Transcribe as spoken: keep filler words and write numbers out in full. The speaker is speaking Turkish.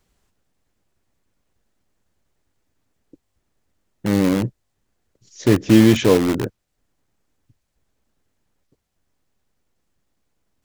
Hı. Şey, T V show gibi.